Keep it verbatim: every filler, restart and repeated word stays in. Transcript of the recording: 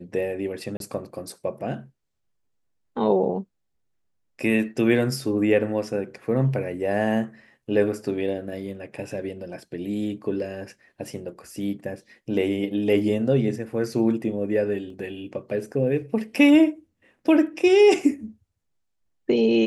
de diversiones con, con su papá, Oh, que tuvieron su día hermoso de que fueron para allá, luego estuvieron ahí en la casa viendo las películas, haciendo cositas, le- leyendo, y ese fue su último día del, del papá. Es como de, ¿por qué? ¿Por qué? sí,